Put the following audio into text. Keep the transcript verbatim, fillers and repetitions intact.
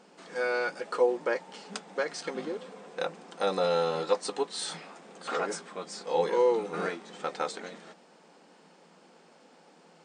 Uh, a cold back backs can be good. Yeah, and uh, Ratzeputs. Ratzeputs. Oh yeah, oh, great, fantastic. Great.